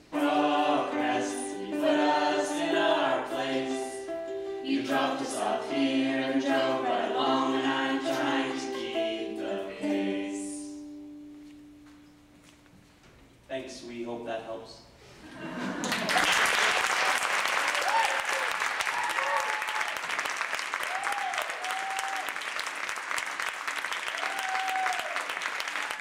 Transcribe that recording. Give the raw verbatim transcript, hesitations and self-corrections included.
Progress, you put us in our place. You dropped us off here and drove right along, and I'm trying to keep the pace. Thanks, we hope that helps.